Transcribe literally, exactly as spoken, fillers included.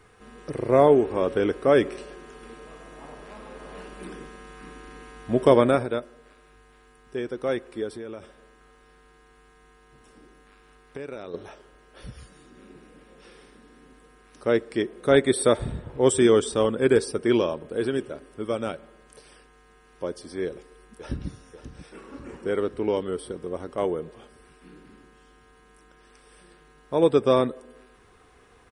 Rauhaa teille kaikille. Mukava nähdä teitä kaikkia siellä perällä. Kaikki, kaikissa osioissa on edessä tilaa, mutta ei se mitään. Hyvä näin. Paitsi siellä. Tervetuloa myös sieltä vähän kauempaa. Aloitetaan